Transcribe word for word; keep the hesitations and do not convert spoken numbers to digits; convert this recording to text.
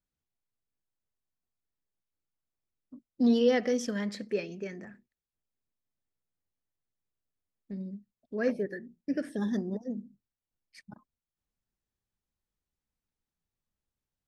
你也更喜欢吃扁一点的。嗯，我也觉得这个粉很嫩。